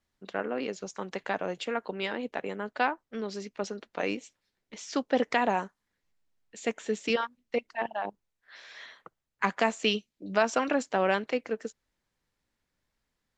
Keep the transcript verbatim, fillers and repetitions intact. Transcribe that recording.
encontrarlo y es bastante caro. De hecho, la comida vegetariana acá, no sé si pasa en tu país, es súper cara, es excesivamente cara. Acá sí, vas a un restaurante y creo que es